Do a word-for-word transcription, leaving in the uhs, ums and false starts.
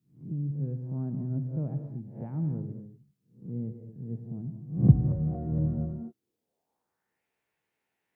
into this one, and let's go actually downward with this one.